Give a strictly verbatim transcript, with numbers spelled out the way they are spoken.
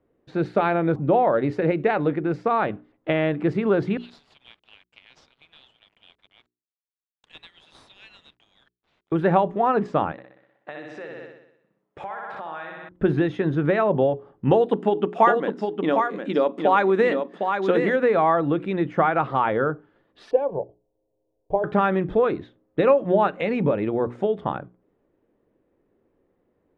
this sign on this door. And he said, hey, Dad, look at this sign. And because he lives, he lives. It was a help wanted sign. And it said, part-time positions available, multiple departments. Multiple departments. You know, you know apply you know, within. You know, apply within. So here they are looking to try to hire several part-time employees. They don't want anybody to work full-time.